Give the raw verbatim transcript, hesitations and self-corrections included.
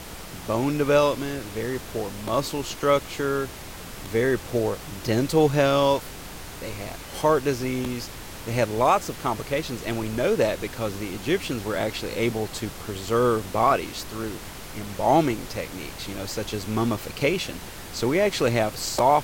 bone development, very poor muscle structure, very poor dental health. They had heart disease. They had lots of complications, and we know that because the Egyptians were actually able to preserve bodies through embalming techniques, you know, such as mummification. So we actually have soft